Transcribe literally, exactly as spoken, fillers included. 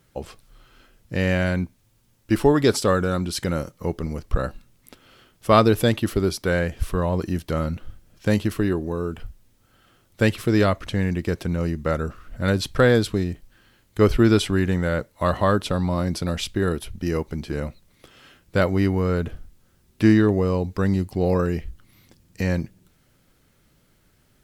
And before we get started, I'm just going to open with prayer. Father, thank you for this day, for all that you've done. Thank you for your word. Thank you for the opportunity to get to know you better. And I just pray as we go through this reading that our hearts, our minds, and our spirits would be open to you, that we would do your will, bring you glory, and